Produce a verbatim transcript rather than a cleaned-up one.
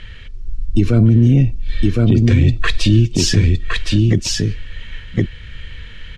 И во мне, и во мне летают птицы, летают птицы.